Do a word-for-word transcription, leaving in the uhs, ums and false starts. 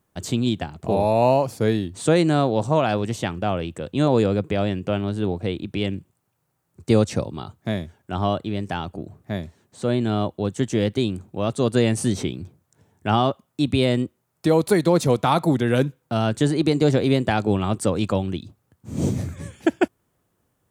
啊轻易打破。哦，所以所以呢，我后来我就想到了一个，因为我有一个表演段落是我可以一边丢球嘛，然后一边打鼓，所以呢，我就决定我要做这件事情，然后一边丢最多球打鼓的人，呃，就是一边丢球一边打鼓，然后走一公里。